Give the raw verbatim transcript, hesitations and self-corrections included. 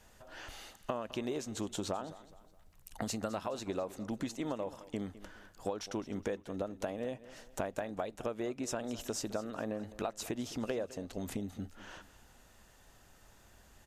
äh, genesen sozusagen und sind dann nach Hause gelaufen. Du bist immer noch im Rollstuhl im Bett und dann deine, dein, dein weiterer Weg ist eigentlich, dass sie dann einen Platz für dich im Reha-Zentrum finden.